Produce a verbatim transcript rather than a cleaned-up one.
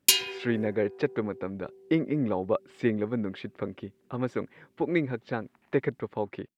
ꯁ꯭ꯔꯤꯅꯒꯔ ꯆꯠꯄ ꯃꯇꯝꯗ ꯏꯪ ꯏꯪ ꯂꯥꯎꯕ ꯁꯦꯡꯂꯕ ꯅꯨꯡꯁꯤꯠ ꯐꯪꯈꯤ ꯑꯃꯁꯨꯡ ꯄꯨꯛꯅꯤꯡ ꯍꯛꯆꯥꯡ ꯇꯦꯛꯈꯠꯄ ꯐꯥꯎꯈꯤ꯫